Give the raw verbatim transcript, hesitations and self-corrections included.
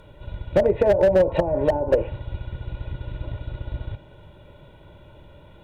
Let me say it one more time loudly.